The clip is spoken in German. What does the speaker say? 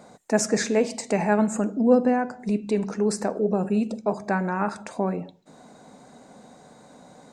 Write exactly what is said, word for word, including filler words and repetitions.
Das Geschlecht der Herren von Urberg blieb dem Kloster Oberried auch danach treu.